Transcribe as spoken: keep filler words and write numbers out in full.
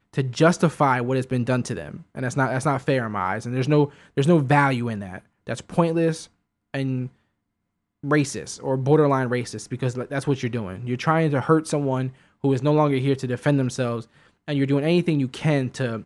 to justify what has been done to them. And that's not that's not fair in my eyes. And there's no there's no value in that. That's pointless and racist or borderline racist, because that's what you're doing. You're trying to hurt someone who is no longer here to defend themselves, and you're doing anything you can to